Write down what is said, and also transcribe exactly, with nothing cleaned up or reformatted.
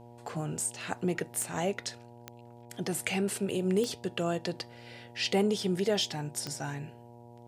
Kampfkunst hat mir gezeigt, dass Kämpfen eben nicht bedeutet, ständig im Widerstand zu sein.